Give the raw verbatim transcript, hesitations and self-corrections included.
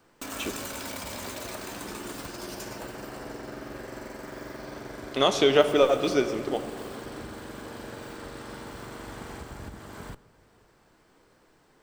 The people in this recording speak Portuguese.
Nossa, eu já fui lá duas vezes, muito bom.